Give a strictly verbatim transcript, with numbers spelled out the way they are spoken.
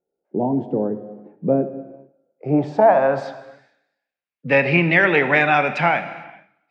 Long story. But he says that he nearly ran out of time.